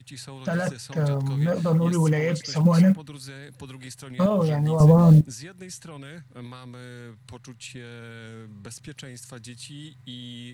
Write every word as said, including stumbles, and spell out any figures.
ثلاث نقدر نقول ولايات بيسموها po drugiej stronie granicy. Z jednej strony mamy poczucie bezpieczeństwa dzieci i